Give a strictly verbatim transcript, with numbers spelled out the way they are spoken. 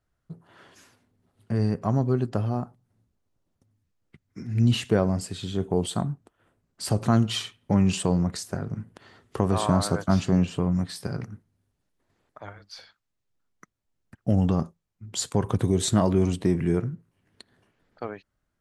Ee, ama böyle daha niş bir alan seçecek olsam satranç oyuncusu olmak isterdim. Profesyonel Aa, satranç evet. oyuncusu olmak isterdim. Evet. Onu da spor kategorisine alıyoruz diye biliyorum. Tabii.